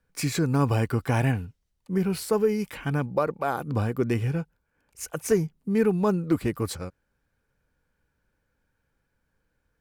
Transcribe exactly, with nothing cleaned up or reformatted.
चिसो नभएको कारण मेरो सबै खाना बर्बाद भएको देखेर साँच्चै मेरो मन दुखेको छ।